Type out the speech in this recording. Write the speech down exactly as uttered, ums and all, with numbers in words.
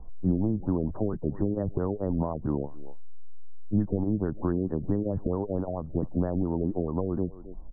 You need to import the JSON module. You can either create a JSON object manually or load it.